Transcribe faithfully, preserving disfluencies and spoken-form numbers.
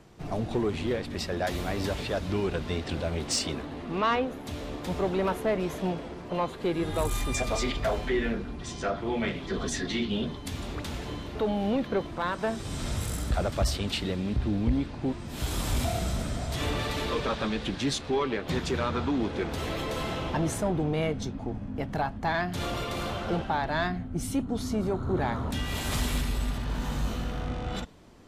A oncologia é a especialidade mais desafiadora dentro da medicina. Mas um problema seríssimo com o nosso querido Gauchito. Essa paciente que está operando precisa provavelmente ter câncer de rim. Estou muito preocupada. Cada paciente ele é muito único. O tratamento de escolha, retirada do útero. A missão do médico é tratar, amparar e, se possível, curar.